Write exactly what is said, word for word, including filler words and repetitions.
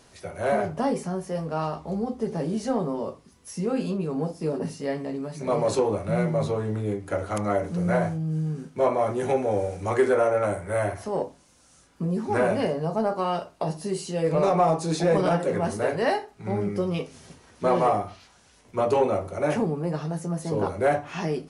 したね。だいさん戦が思ってた以上の強い意味を持つような試合になりましたね。まあまあそうだね、うん、まあそういう意味から考えるとね、うん、まあまあ日本も負けてられないよね。そう日本は ね, ねなかなか熱い試合がまあまあ熱い試合になったけどね、ね本当に、うん、まあまあまあどうなるかね。今日も目が離せませんがそうだね、はい